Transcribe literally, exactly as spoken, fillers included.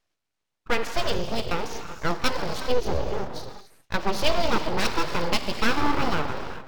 Quan siguin fetes, el cap les quinze minuts, afegiu-hi la tomata també picada o ratllada.